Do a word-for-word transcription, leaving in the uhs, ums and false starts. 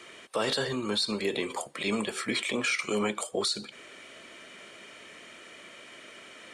Weiterhin müssen wir dem Problem der Flüchtlingsströme große